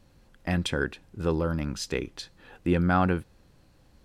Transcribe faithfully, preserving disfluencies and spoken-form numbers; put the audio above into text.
entered the learning state. The amount of